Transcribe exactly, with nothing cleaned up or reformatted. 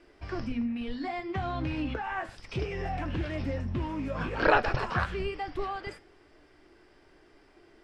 Dimmi le nomi. Best killer, campione del buio. Ratatata. Sfida il tuo destino.